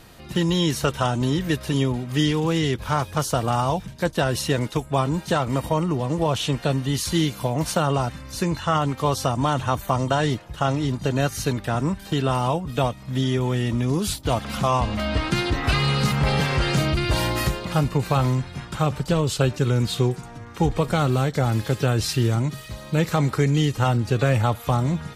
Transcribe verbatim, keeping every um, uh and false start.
ที่นี่สถานีวิทยุ วี โอ เอ ภาคภาษาลาวกระจายเสียงทุกวันจากนครหลวงวอชิงตันดีซีของสหรัฐซึ่งท่านก็สามารถรับฟังได้ทางอินเทอร์เน็ตเช่นกันที่ ลาว ดอท วี โอ เอ นิวส์ ดอท คอม ท่านผู้ฟังข้าพเจ้าไสเจริญสุขผู้ประกาศรายการกระจายเสียงในค่ำคืนนี้ท่านจะได้รับฟัง